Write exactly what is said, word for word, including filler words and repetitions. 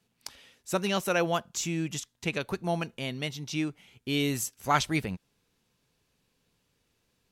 Something else that I want to just take a quick moment and mention to you is Flash Briefing.